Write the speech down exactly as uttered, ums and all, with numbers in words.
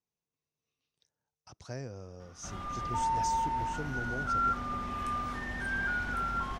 Après, euh, c'est peut-être le, la, le seul moment où ça peut être.